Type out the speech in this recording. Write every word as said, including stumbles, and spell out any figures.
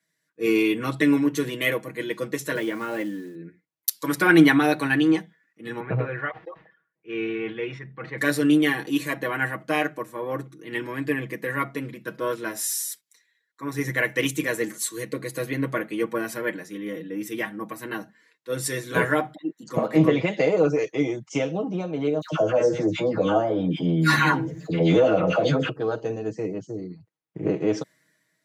eh, no tengo mucho dinero, porque le contesta la llamada, el como estaban en llamada con la niña en el momento del rapto, eh, le dice, por si acaso, niña, hija, te van a raptar, por favor, en el momento en el que te rapten, grita todas las, ¿cómo se dice?, características del sujeto que estás viendo para que yo pueda saberlas. Y le, le dice, ya, no pasa nada. Entonces la raptan y como... Oh, que inteligente, ¿eh? O sea, eh, si algún día me llega a pasar ese difunto, ¿no? Y, y me ayuda a la raptar, yo creo que va a tener ese... ese eso.